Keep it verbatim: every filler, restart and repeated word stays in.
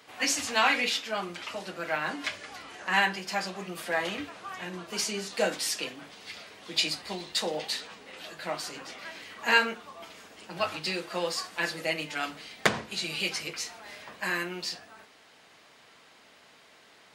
This is an Irish drum called a bodhrán, and it has a wooden frame, and this is goat skin, which is pulled taut across it. Um, and what you do, of course, as with any drum, is you hit it, and